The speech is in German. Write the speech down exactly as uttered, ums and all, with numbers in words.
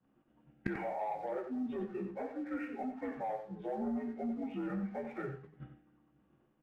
Ihre Arbeiten sind in öffentlichen und privaten Sammlungen und Museen vertreten.